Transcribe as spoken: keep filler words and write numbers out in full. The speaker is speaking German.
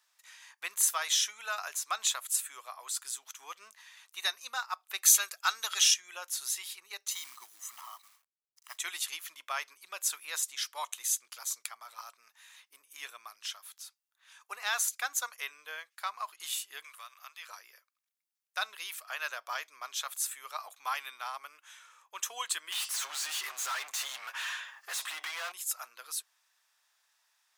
Wenn zwei Schüler als Mannschaftsführer ausgesucht wurden, die dann immer abwechselnd andere Schüler zu sich in ihr Team gerufen haben. Natürlich riefen die beiden immer zuerst die sportlichsten Klassenkameraden in ihre Mannschaft. Und erst ganz am Ende kam auch ich irgendwann an die Reihe. Dann rief einer der beiden Mannschaftsführer auch meinen Namen und holte mich zu sich in sein Team. Es blieb ja nichts anderes